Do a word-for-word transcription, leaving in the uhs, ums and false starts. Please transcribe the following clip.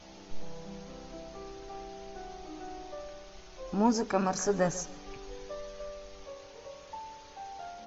музыка мерседес.